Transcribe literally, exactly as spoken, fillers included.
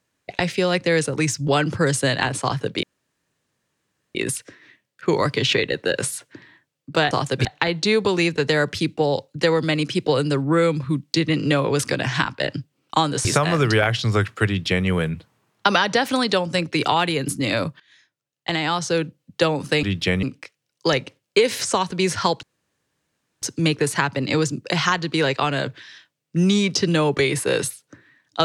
I feel like there is at least one person at Sotheby's who orchestrated this. But Sotheby's, I do believe that there are people, there were many people in the room who didn't know it was going to happen on this. Some end. of the reactions looked pretty genuine. Um, I definitely don't think the audience knew. And I also don't think, pretty genu- like, if Sotheby's helped make this happen, it was it had to be like on a need to know basis.